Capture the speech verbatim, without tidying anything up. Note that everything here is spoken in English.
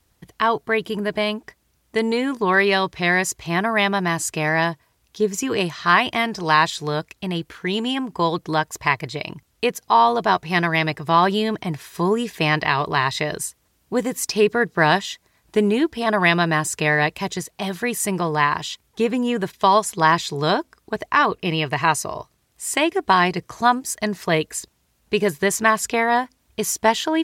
without breaking the bank. The new L'Oreal Paris Panorama Mascara gives you a high-end lash look in a premium gold luxe packaging. It's all about panoramic volume and fully fanned-out lashes. With its tapered brush, the new Panorama Mascara catches every single lash, giving you the false lash look without any of the hassle. Say goodbye to clumps and flakes, because this mascara is specially